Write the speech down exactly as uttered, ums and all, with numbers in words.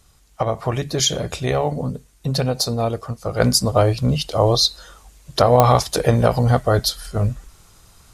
Aber politische Erklärungen und internationale Konferenzen reichen nicht aus, um dauerhafte Änderungen herbeizuführen.